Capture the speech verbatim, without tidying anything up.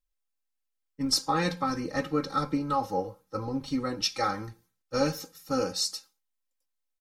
Inspired by the Edward Albee novel "The Monkey Wrench Gang", Earth First!